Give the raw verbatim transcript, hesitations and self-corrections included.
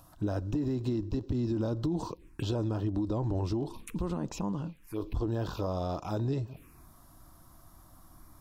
La déléguée des Pays de l'Adour, Jeanne-Marie Boudin, bonjour. Bonjour Alexandre. C'est votre première euh, année